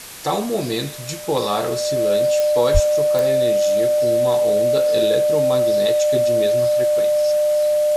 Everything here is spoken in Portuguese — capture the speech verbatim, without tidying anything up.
Tal momento dipolar oscilante pode trocar energia com uma onda eletromagnética de mesma frequência.